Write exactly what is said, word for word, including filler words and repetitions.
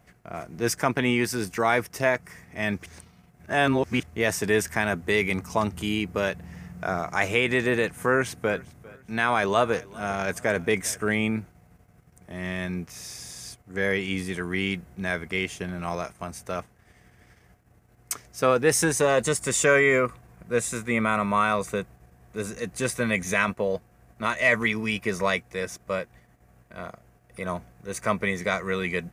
Uh, this company uses DriveTech, and and yes, it is kind of big and clunky, but uh, I hated it at first, but now I love it. Uh, it's got a big screen and very easy to read, navigation and all that fun stuff. So this is uh, just to show you, this is the amount of miles that this, it's just an example. Not every week is like this, but uh, you know, this company's got really good